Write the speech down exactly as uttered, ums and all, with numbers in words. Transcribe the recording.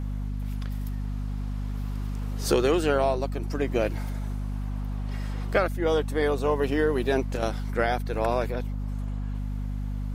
So those are all looking pretty good. Got a few other tomatoes over here we didn't uh, graft at all. I got